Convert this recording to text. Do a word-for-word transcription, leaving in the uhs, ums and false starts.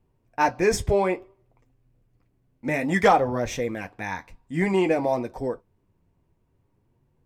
At this point, man, you got to rush A-Mac back. You need him on the court.